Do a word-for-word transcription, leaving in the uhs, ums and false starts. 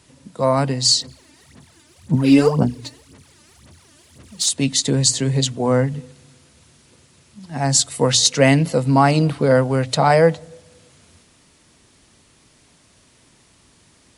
God is real and speaks to us through his word. Ask for strength of mind where we're tired.